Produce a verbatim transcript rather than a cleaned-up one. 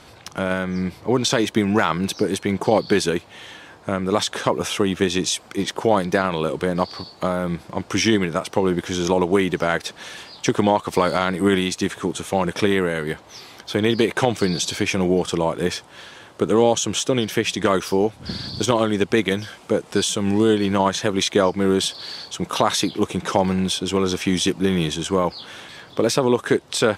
Um, I wouldn't say it's been rammed, but it's been quite busy. Um, the last couple of three visits, it's quieting down a little bit, and I, um, I'm presuming that's probably because there's a lot of weed about. Took a marker float out, and it really is difficult to find a clear area. So you need a bit of confidence to fish on a water like this. But there are some stunning fish to go for. There's not only the big one, but there's some really nice heavily scaled mirrors, some classic looking commons, as well as a few zip linears as well. But let's have a look at uh,